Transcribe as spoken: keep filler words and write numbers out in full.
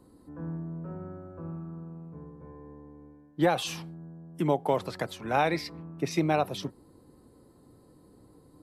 Γεια σου, είμαι ο Κώστας Κατσουλάρης και σήμερα θα σου